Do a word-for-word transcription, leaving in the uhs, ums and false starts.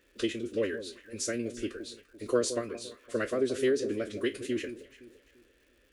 Patient with lawyers, and signing of papers, and correspondence, for my father's affairs had been left in great confusion.